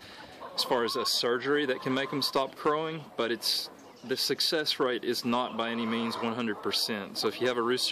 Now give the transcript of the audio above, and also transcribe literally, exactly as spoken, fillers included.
as far as a surgery that can make them stop crowing, but it's the success rate is not by any means one hundred percent. So if you have a rooster